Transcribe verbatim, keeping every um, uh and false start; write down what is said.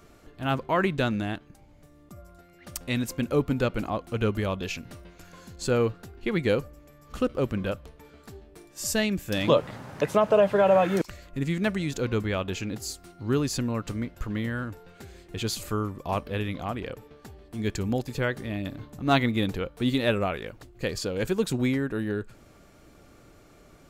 And I've already done that, and it's been opened up in Adobe Audition. So here we go. Clip opened up. Same thing. Look, it's not that I forgot about you. And if you've never used Adobe Audition, it's really similar to Premiere. It's just for editing audio. You can go to a multi-track, and I'm not going to get into it, but you can edit audio. Okay, so if it looks weird or you're